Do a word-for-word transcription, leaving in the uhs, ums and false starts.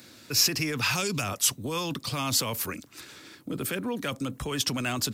The City of Hobart's world-class offering, with the federal government poised to announce a